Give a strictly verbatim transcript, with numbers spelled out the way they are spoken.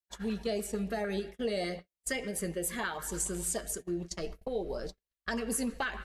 we gave some very clear statements in this House as to the steps that we would take forward. And it was, in fact,